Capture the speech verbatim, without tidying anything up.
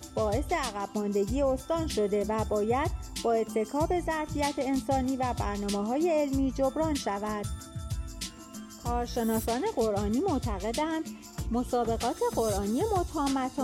باعث عقب ماندگی استان شده و باید با اتکا به ظرفیت انسانی و برنامه‌های علمی جبران شود. کارشناسان قرآنی معتقدند مسابقات قرآنی متهامتان